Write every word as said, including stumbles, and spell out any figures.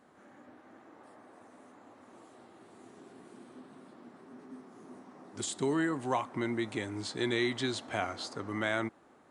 The story of Rockman begins in ages past of a man